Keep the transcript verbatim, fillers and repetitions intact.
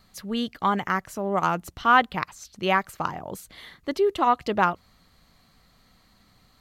This week on Axelrod's podcast, The Axe Files, the two talked about